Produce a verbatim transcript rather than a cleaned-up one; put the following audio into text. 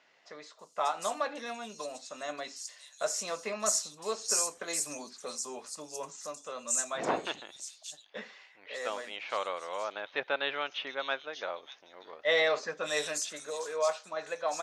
se eu escutar, não Marília Mendonça, né, mas assim, eu tenho umas duas ou três músicas do, do Luan Santana, né, mais antigas. Estãozinho, é, mas... Chororó, né, sertanejo antigo é mais legal, assim, eu gosto. É, o sertanejo antigo eu, eu acho mais legal,